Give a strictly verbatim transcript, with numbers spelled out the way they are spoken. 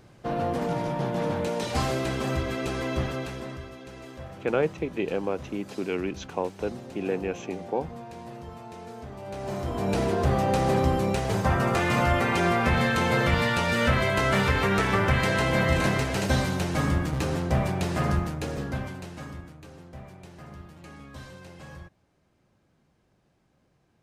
Can I take the M R T to the Ritz-Carlton, Millenia, Singapore?